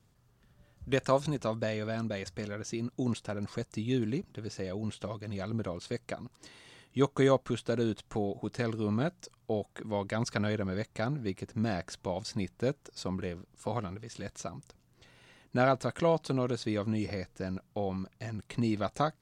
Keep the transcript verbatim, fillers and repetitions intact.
Detta avsnitt av Berg och Wernberg spelades in onsdag den sjätte juli, det vill säga onsdagen i Almedalsveckan. Jocke och jag pustade ut på hotellrummet och var ganska nöjda med veckan, vilket märks på avsnittet som blev förhållandevis lättsamt. När allt var klart så nåddes vi av nyheten om en knivattack